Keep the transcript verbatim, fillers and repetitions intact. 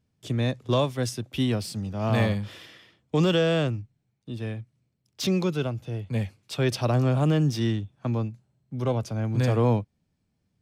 김의 Love Recipe였습니다. 네. 오늘은 이제 친구들한테 네. 저의 자랑을 하는지 한번 물어봤잖아요, 문자로. 네.